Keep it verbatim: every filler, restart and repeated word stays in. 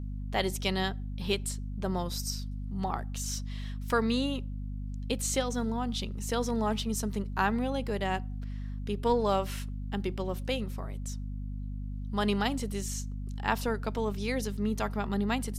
that is gonna hit the most marks. For me, it's sales and launching. Sales and launching is something I'm really good at. People love, and people love paying for it. Money mindset is, after a couple of years of me talking about money mindset,